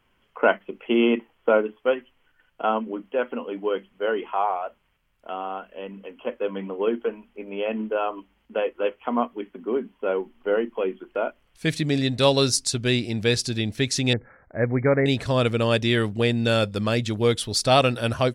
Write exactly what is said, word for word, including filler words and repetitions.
cracks appeared, so to speak. Um, we've definitely worked very hard uh, and, and kept them in the loop, and in the end, um, they, they've come up with the goods. So very pleased with that. fifty million dollars to be invested in fixing it. Have we got any kind of an idea of when uh, the major works will start, and, and hope